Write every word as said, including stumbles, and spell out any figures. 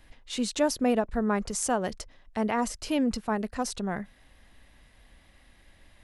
She's just made up her mind to sell it, and asked him to find a customer.